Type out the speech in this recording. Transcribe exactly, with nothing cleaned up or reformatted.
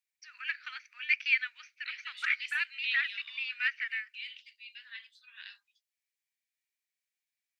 تقول لك خلاص باقول لك إيه، أنا بُص روح إحنا مش صلّح لي بقى بمِيّة ألف مناسبية جنيه آه، لإن مثلًا. الجلد بيبان عليه بسرعة أوي.